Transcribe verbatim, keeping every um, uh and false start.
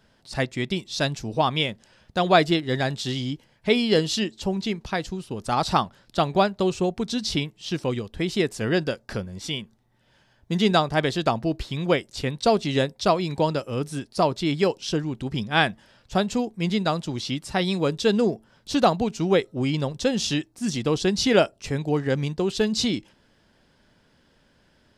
才决定删除画面。但外界仍然质疑黑衣人士冲进派出所砸场，长官都说不知情，是否有推卸责任的可能性？民进党台北市党部评委、前召集人赵应光的儿子赵介佑涉入毒品案，传出民进党主席蔡英文震怒，市党部主委吴怡农证实自己都生气了，全国人民都生气。